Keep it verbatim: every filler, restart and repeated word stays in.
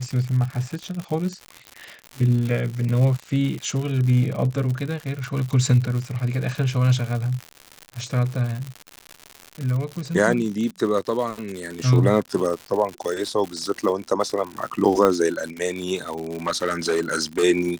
بس بس ما حسيتش أنا خالص بال بإن هو في شغل بيقدّر وكده غير شغل الcall center بصراحة، دي كانت آخر شغلانة اشتغلها اشتغلتها يعني، اللي هو call center. يعني دي بتبقى طبعًا يعني آه. شغلانة بتبقى طبعًا كويسة، وبالذات لو أنت مثلًا معاك لغة زي الألماني أو مثلًا زي الأسباني